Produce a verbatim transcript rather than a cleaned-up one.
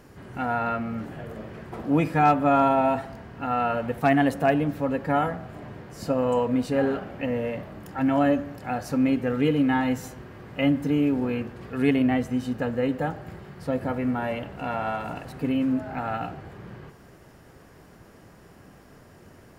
Um, we have uh, uh, the final styling for the car. So Michelle uh, Anoa'i uh, submit a really nice entry with really nice digital data. So I have in my uh, screen uh,